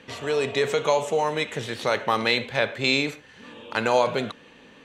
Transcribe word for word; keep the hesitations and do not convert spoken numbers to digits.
It's really difficult for me because it's like my main pet peeve. I know I've been